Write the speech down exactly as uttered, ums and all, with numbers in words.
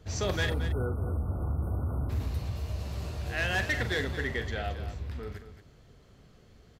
So many. And I think I'm doing a pretty good job of moving.